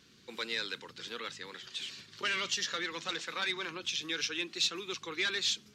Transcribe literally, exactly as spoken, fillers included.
Compañía del Deporte. Señor García, buenas noches. Buenas noches, Javier González Ferrari. Buenas noches, señores oyentes. Saludos cordiales